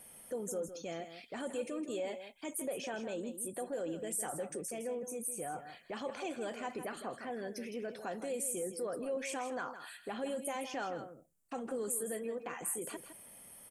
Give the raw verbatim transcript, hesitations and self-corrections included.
动作片，然后《碟中谍》它基本上每一集都会有一个小的主线任务剧情，然后配合它比较好看的呢，就是这个团队协作又烧脑，然后又加上汤姆克鲁斯的那种打戏，他